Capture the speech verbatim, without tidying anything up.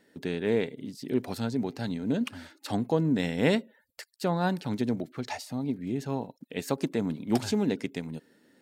모델을 벗어나지 못한 이유는 정권 내에 특정한 경제적 목표를 달성하기 위해서 애썼기 때문이 욕심을 냈기 때문이요.